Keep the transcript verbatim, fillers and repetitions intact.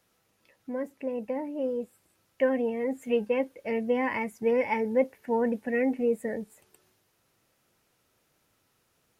Most later historians reject Elvia as well, albeit for different reasons.